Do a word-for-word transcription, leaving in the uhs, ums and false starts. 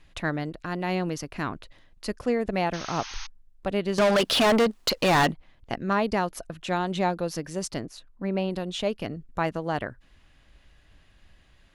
determined on Naomi's account to clear the matter up, but it is only candid to add that my doubts of John Jago's existence remained unshaken by the letter.